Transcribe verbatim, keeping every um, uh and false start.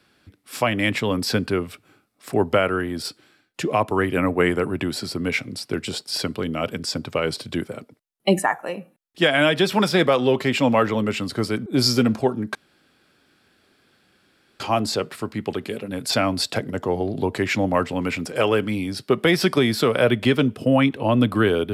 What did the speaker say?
financial incentive for batteries to operate in a way that reduces emissions. They're just simply not incentivized to do that. Exactly. Yeah, and I just want to say about locational marginal emissions, because this is an important concept for people to get, and it sounds technical, locational marginal emissions, L M Es. But basically, so at a given point on the grid,